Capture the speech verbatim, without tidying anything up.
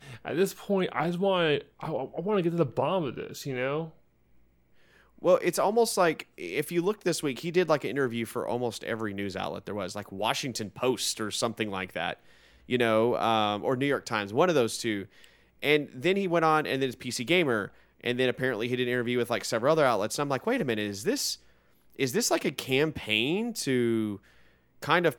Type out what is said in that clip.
At this point, I just want I, I want to get to the bottom of this, you know? Well, it's almost like, if you look this week, he did like an interview for almost every news outlet there was, like Washington Post or something like that, you know, um, or New York Times, one of those two. And then he went on, and then it's P C Gamer, and then apparently he did an interview with like several other outlets. And I'm like, wait a minute, is this is this like a campaign to kind of